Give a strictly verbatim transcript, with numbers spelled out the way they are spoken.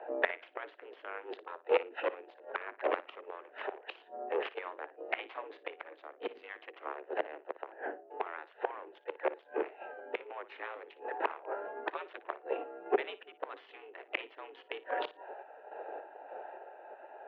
They expressed concerns about the influence of bad electromotive force and feel that A-tone speakers are easier to drive than amplifier, whereas four-ohm speakers may be more challenging to power. Consequently, many people assume that A-tone speakers